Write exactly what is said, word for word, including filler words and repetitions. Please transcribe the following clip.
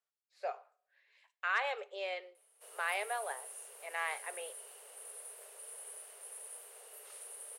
So, I am in my M L S, and I, I mean,